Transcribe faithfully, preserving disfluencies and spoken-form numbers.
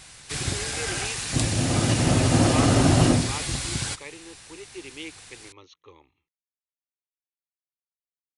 کَرِ نہٕ کُنہِ تہِ رِمیک فِلمہِ منٛز کٲم